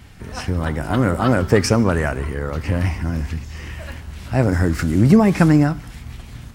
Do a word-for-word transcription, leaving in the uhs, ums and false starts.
Let's see what I got. I'm gonna, I'm gonna pick somebody out of here, okay? I haven't heard from you. Would you mind coming up?